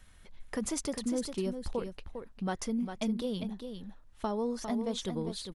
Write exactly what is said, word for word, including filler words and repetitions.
consisted, consisted mostly of pork, pork mutton, mutton and, game, and game, fowls, fowls and vegetables, and